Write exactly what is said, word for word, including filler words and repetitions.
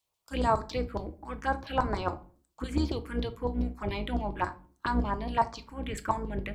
फोलाव ट्रेखौ order खालामनायाव गुजि जौखोन्दोखौ मुंख'नाय दङब्ला आं मानो लाथिख' डिसकाउन्ट मोनदों?